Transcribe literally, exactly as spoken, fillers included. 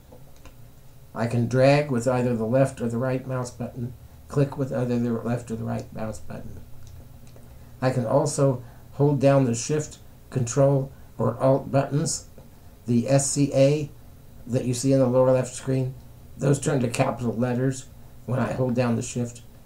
I can drag with either the left or the right mouse button, click with either the left or the right mouse button. I can also hold down the Shift, Control, or Alt buttons. The S C A that you see in the lower left screen, those turn to capital letters when I hold down the Shift,